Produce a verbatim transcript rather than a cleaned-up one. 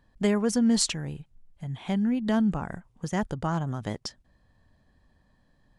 There was a mystery, and Henry Dunbar was at the bottom of it.